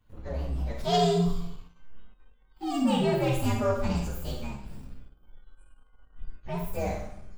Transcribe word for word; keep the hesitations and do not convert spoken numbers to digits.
Go ahead and hit OK. And there goes our sample financial statement. Presto.